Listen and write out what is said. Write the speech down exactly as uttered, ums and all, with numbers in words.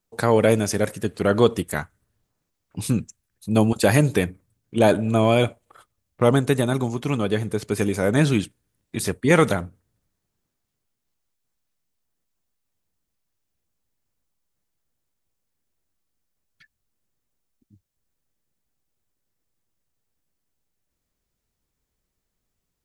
ahora en hacer arquitectura gótica? No mucha gente. La, no, probablemente ya en algún futuro no haya gente especializada en eso y, y se pierda.